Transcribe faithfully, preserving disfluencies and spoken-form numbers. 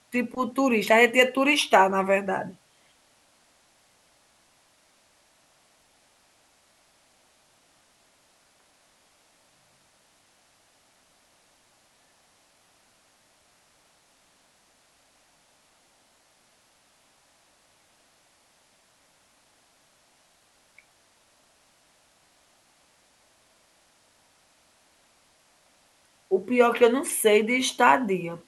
tipo turista. A gente ia turistar, na verdade. O pior é que eu não sei de estadia.